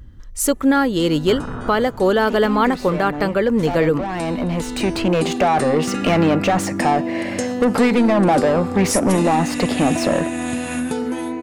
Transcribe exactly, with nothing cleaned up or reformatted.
சுக்னா ஏரியில் பல கோலாகலமான கொண்டாட்டங்களும் நிகழும். Brian and his two teenage daughters, Annie and Jessica, were grieving their mother, recently lost to cancer.